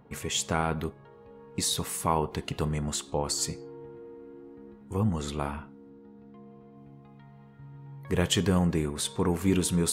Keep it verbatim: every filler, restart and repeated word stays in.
manifestado e só falta que tomemos posse. Vamos lá. Gratidão, Deus, por ouvir os meus